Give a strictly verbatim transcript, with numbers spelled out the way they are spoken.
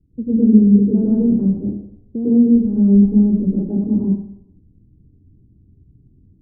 This is remained a guardian asset, sharing your time and talents with professional